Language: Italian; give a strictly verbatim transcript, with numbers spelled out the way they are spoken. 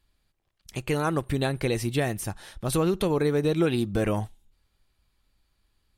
e che non hanno più neanche l'esigenza, ma soprattutto vorrei vederlo libero.